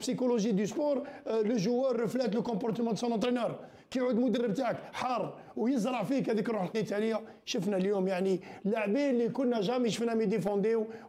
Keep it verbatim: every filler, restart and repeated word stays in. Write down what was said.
psychologie du sport, euh, le joueur reflète le comportement de son entraîneur. كيعود المدرب تاعك حار ويزرع فيك هذيك الروح القتاليه. شفنا اليوم يعني لاعبين اللي كنا جامي شفناهم يديفونديو